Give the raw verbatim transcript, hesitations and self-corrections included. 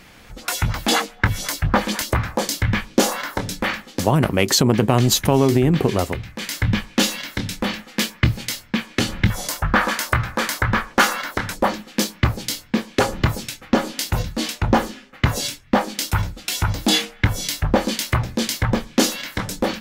Why not make some of the bands follow the input level?